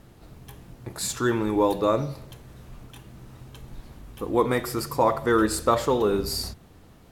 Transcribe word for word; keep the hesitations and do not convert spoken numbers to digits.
Extremely well done. But what makes this clock very special is